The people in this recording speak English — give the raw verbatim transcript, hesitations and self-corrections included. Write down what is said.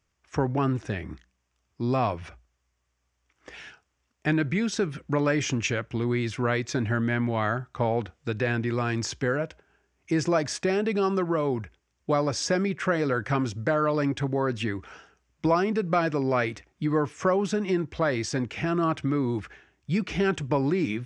for one thing: love. An abusive relationship, Louise writes in her memoir called The Dandelion Spirit, is like standing on the road while a semi-trailer comes barreling towards you. Blinded by the light, you are frozen in place and cannot move. You can't believe